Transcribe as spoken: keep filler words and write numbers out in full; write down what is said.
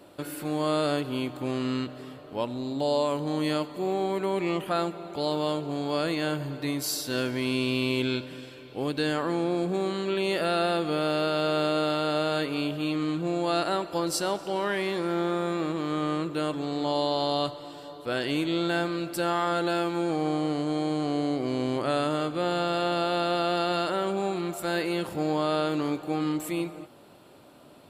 أفواهكم والله يقول الحق وهو يهدي السبيل ادعوهم لآبائهم هو أقسط عند الله فإن لم تعلموا آباءهم فإخوانكم في